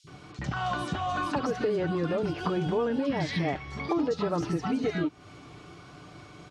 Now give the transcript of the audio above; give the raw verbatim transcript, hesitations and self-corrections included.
Ako ste jedni od onih koji vole nejasne, onda će vam se svidjeti